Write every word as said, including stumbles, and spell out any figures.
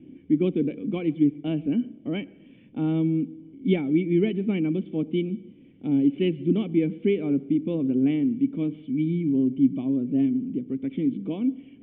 We go to the, God is with us, huh? All right? Um, yeah, we, we read just now in Numbers fourteen, uh, it says, do not be afraid of the people of the land, because we will devour them. Their protection is gone.